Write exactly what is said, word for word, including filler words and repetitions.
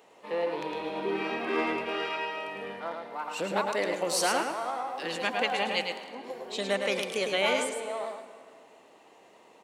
Je m'appelle Rosa. Je m'appelle Jeannette. Je m'appelle Thérèse.